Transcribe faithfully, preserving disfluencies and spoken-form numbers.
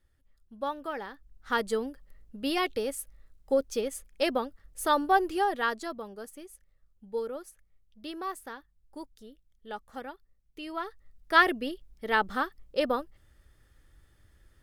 ବଙ୍ଗଳା, ହାଜୋଙ୍ଗ, ବିଆଟେସ୍, କୋଚେସ୍ ଏବଂ ସମ୍ବନ୍ଧୀୟ ରାଜବଙ୍ଗଶିସ୍, ବୋରୋସ୍, ଡିମାସା, କୁକି, ଲଖର, ତିୱା, କାର୍ବି, ରାଭା ଏବଂ